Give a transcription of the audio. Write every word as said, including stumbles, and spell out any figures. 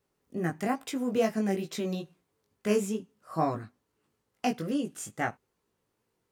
Натрапчиво бяха наричани тези хора. Ето ви и цитат.